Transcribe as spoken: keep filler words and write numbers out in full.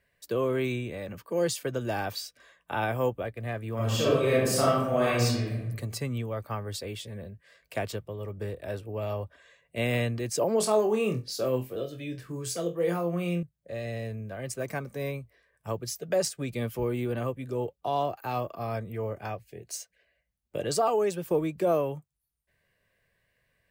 story, and of course for the laughs. I hope I can have you on the show again at some point to continue our conversation and catch up a little bit as well. And it's almost Halloween, so for those of you who celebrate Halloween and are into that kind of thing, I hope it's the best weekend for you, and I hope you go all out on your outfits. But as always, before we go,